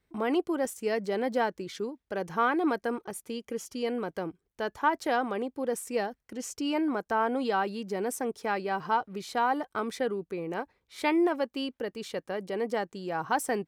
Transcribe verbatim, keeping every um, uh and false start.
मणिपुरस्य जनजातिषु प्रधानमतम् अस्ति क्रिस्टियन् मतं, तथा च मणिपुरस्य क्रिस्टियन् मतानुयायि जनसङ्ख्यायाः विशाल अंशरूपेण षण्णवति प्रतिशत जनजातीयाः सन्ति।